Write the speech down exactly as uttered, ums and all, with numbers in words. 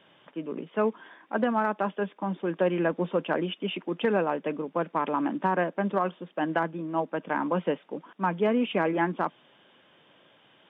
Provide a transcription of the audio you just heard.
partidului său, a demarat astăzi consultările cu socialiștii și cu celelalte grupări parlamentare pentru a-l suspenda din nou pe Traian Băsescu. Maghiarii și Alianța